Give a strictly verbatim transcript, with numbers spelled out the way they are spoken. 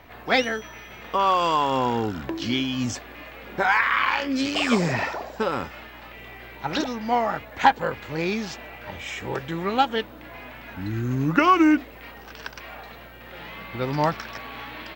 Waiter. Oh, jeez. Ah, yeah. Huh. A little more pepper, please. I sure do love it. You got it. A little more.